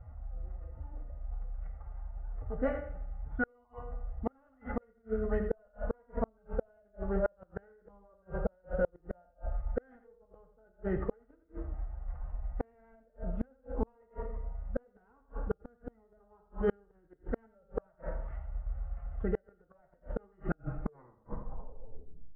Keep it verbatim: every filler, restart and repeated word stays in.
Okay, so one of these equations, we've got brackets on this side, and we have a variable on this side, so we've got variables on both sides of the equation. And just like that now, the first thing we're going to want to do is expand those brackets to get rid of the brackets so we can